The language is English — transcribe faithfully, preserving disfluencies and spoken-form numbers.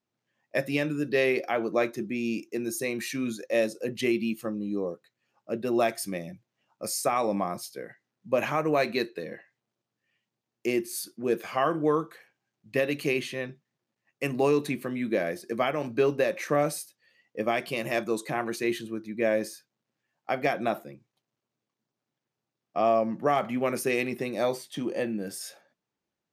At the end of the day, I would like to be in the same shoes as a J D from New York, a Deluxe Man, a Solomonster. But how do I get there? It's with hard work, dedication, and loyalty from you guys. If I don't build that trust, if I can't have those conversations with you guys, I've got nothing. Um, Rob, do you want to say anything else to end this?